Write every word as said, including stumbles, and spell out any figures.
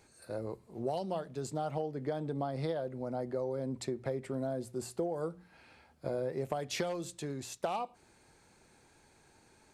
Uh, Walmart does not hold a gun to my head when I go in to patronize the store. Uh, if I chose to stop